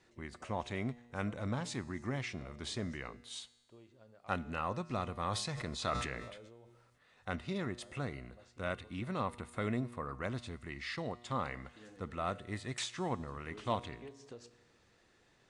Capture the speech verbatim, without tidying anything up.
with clotting and a massive regression of the symbionts. And now the blood of our second subject. And here it's plain that even after phoning for a relatively short time, the blood is extraordinarily clotted.